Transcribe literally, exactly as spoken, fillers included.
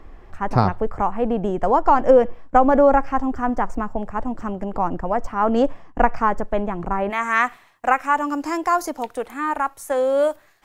ค่ะจากนักวิเคราะห์ให้ดีๆแต่ว่าก่อนอื่นเรามาดูราคาทองคำจากสมาคมค้าทองคำกันก่อนค่ะว่าเช้านี้ราคาจะเป็นอย่างไรนะคะราคาทองคำแท่ง เก้าสิบหกจุดห้า รับซื้อ